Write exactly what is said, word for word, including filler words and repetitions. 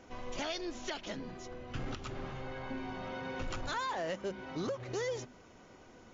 Ten seconds. Oh, look who's